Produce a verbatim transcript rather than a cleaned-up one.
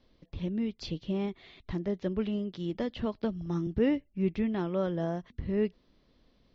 대무 체켄 단다 점불링기 더 촉더 망부 유주나로라 벽